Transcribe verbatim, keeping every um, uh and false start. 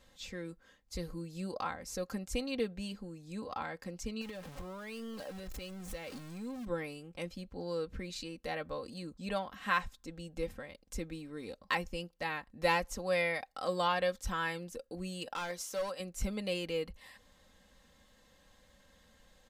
true to who you are. So continue to be who you are. Continue to bring the things that you bring, and people will appreciate that about you. You don't have to be different to be real. I think that that's where a lot of times we are so intimidated